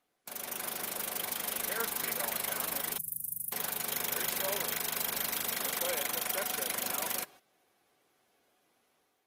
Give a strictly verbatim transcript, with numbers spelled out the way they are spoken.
Appears to be going down. Very slowly. Let's go ahead and let's check this now.